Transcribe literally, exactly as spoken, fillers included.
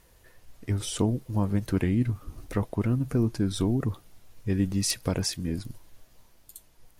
"Eu sou um aventureiro? procurando pelo tesouro?" ele disse para si mesmo.